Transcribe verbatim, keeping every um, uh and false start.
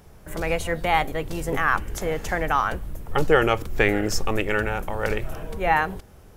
From, I guess, your bed, you like use an app to turn it on. Aren't there enough things on the internet already? Yeah.